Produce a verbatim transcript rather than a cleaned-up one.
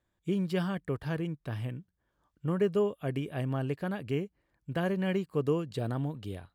ᱤᱧ ᱡᱟᱦᱟᱸ ᱴᱚᱴᱷᱟ ᱨᱤᱧ ᱛᱟᱦᱮᱱ ᱱᱚᱰᱮ ᱫᱚ ᱟᱹᱰᱤ ᱟᱭᱢᱟ ᱞᱮᱠᱟᱱᱟᱜ ᱜᱮ ᱫᱟᱨᱮ ᱱᱟᱹᱬᱤ ᱠᱚᱫᱚ ᱡᱟᱱᱟᱢᱚᱜ ᱜᱮᱭᱟ ᱾